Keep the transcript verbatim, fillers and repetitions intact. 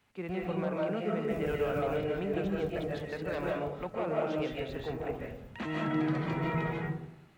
Quieren informar que no deben vender oro al menos de mil doscientas pesetas gramo, lo cual no siempre se cumple.